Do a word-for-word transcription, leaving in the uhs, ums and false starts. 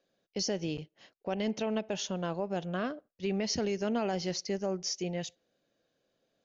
És a dir, quan entra una persona a governar, primer se li dóna la gestió dels diners públics.